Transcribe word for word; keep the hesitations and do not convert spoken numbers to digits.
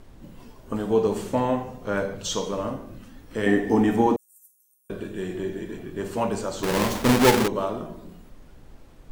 au niveau du fonds euh, souverain et au niveau des de, de, de, de, de fonds des assurances, au niveau global,